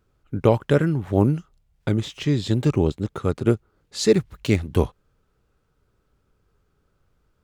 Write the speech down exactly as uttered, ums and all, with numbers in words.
ڈاکٹرن ووٚن أمس چھ زندٕ روزنہٕ خٲطرٕ صرف کینہہ دۄہ۔